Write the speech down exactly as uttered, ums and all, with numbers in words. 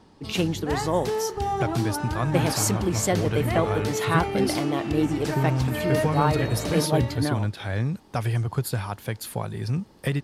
change the results. They have simply said that they felt that this happened and that maybe it affected a few of the riders. They'd like to know. Teilen, darf ich einmal kurz die Hardfacts vorlesen.